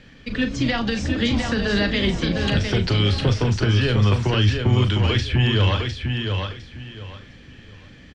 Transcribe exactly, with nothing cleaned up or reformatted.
Avec le petit verre de spritz de l'apéritif. Cette soixante-treizième Foire Expo de Bressuire.